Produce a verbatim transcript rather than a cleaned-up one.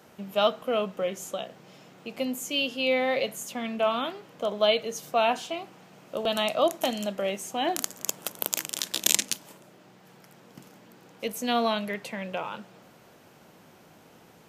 Velcro bracelet. You can see here it's turned on, the light is flashing, but when I open the bracelet, it's no longer turned on.